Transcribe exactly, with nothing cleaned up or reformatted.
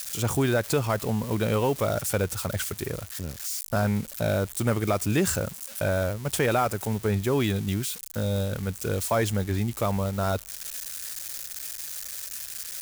Dus hij groeide daar te hard om ook naar Europa verder te gaan exporteren. Ja. En uh, toen heb ik het laten liggen. Uh, maar twee jaar later komt opeens Joey in het nieuws. Uh, met uh, Vice Magazine. Die kwamen na